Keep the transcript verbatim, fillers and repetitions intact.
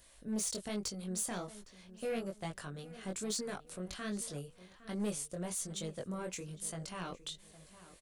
Mister Fenton himself, hearing of their coming, had risen up from Tansley and missed the messenger that Marjorie had sent out.